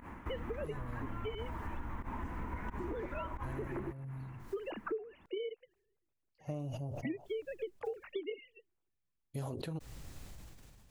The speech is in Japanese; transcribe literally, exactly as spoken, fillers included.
いやでも